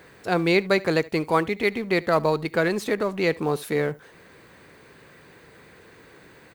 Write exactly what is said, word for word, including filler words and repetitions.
are made by collecting quantitative data about the current state of the atmosphere